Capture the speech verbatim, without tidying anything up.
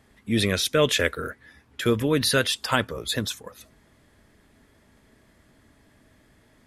using a spell checker to avoid such typos henceforth.